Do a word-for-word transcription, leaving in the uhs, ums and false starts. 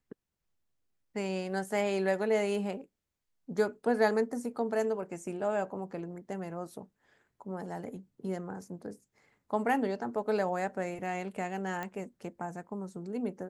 Sí, no sé, y luego le dije, yo pues realmente sí comprendo porque sí lo veo como que él es muy temeroso como de la ley y demás. Entonces, comprendo, yo tampoco le voy a pedir a él que haga nada que, que pasa como sus límites,